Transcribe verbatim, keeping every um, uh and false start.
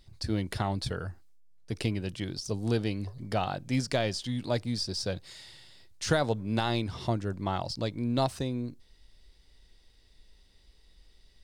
to encounter the King of the Jews, the living God. These guys, like you just said, traveled nine hundred miles, like nothing.